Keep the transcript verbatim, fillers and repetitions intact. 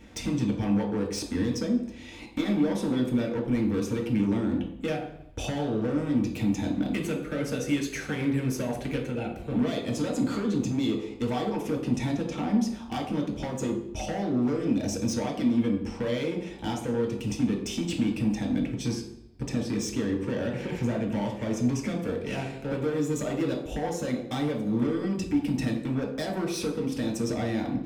contingent upon what we're experiencing. And we also learn from that opening verse that it can be learned. Yeah. Paul learned contentment. It's a process. He has trained himself to get to that point. Right. And so that's encouraging to me. If I don't feel content at times, I can look to Paul and say, Paul learned this. And so I can even pray, ask the Lord to continue to teach me contentment, which is potentially a scary prayer because that involves probably some discomfort. Yeah. But there is this idea that Paul's saying, I have learned to be content in whatever circumstances I am.